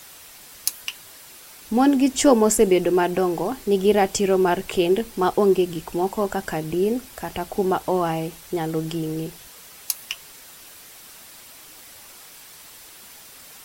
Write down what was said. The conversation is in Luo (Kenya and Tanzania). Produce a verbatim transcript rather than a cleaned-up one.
Mon gi chwo mosebedo madongo nigi ratiro mar kend ma onge gik moko kaka din kata kuma oaye nyalo geng'e.